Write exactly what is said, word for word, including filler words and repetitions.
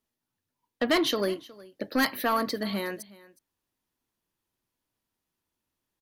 Eventually, the plant fell into the hands